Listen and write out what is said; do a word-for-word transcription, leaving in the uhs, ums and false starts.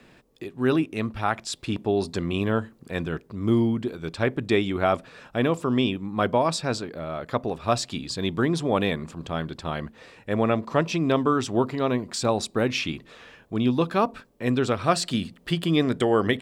It really impacts people's demeanor and their mood, the type of day you have. I know for me, my boss has a, a couple of huskies, and he brings one in from time to time. And when I'm crunching numbers, working on an Excel spreadsheet, when you look up and there's a husky peeking in the door, making